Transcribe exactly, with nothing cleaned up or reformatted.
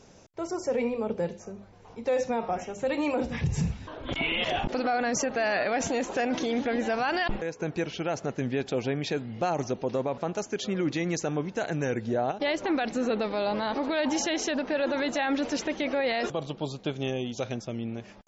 To są seryjni mordercy. I to jest moja pasja, seryjni mordercy. Yeah. Podobały nam się te właśnie scenki improwizowane. Jestem pierwszy raz na tym wieczorze i mi się bardzo podoba. Fantastyczni ludzie, niesamowita energia. Ja jestem bardzo zadowolona. W ogóle dzisiaj się dopiero dowiedziałam, że coś takiego jest. Bardzo pozytywnie i zachęcam innych.